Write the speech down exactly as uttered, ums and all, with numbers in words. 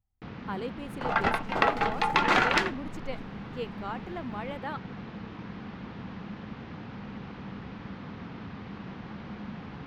அலைபேசியில பேசிக்கிட்டே ஹாஸ்பிடல் வேலைய முடிச்சிட்டேன். என் காட்டுல மழை தான்.